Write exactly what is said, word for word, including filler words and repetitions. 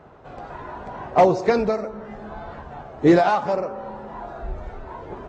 أو اسكندر إلى آخر